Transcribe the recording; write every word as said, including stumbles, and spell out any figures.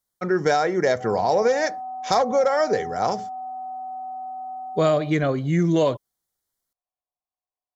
undervalued after all of that? How good are they, Ralph? Well, you know, you look